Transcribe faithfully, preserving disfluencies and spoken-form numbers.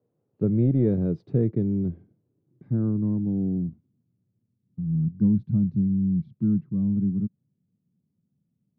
the media has taken paranormal, uh, ghost hunting, spirituality, whatever,